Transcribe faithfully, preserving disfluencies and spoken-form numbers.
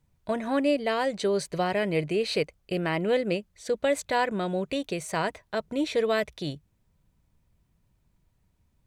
उन्होंने लाल जोस द्वारा निर्देशित इमैन्युअल में सुपरस्टार ममूटी के साथ अपनी शुरुआत की।